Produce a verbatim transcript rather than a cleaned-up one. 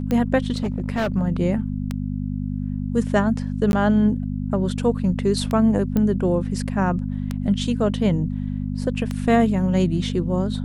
We had better take a cab, my dear." With that, the man I was talking to swung open the door of his cab, and she got in. Such a fair young lady she was.